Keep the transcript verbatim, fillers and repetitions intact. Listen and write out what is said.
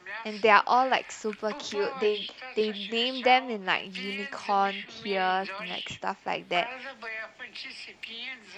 and they are all like super cute. They they name them in like unicorn tears and like stuff like that.